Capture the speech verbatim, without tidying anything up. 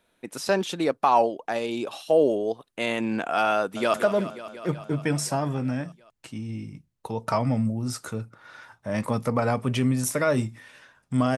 It's essentially about a hole in uh, the earth. Cada, eu, eu pensava, né, que colocar uma música é, enquanto eu trabalhava podia me distrair.